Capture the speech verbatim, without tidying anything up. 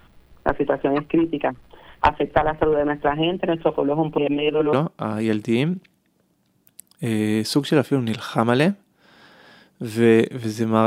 La situación es crítica. Afecta la salud de nuestra gente, nuestro pueblo es un pueblo medio dolor. הילדים, סוג של אפילו נלחם עליהם, וזה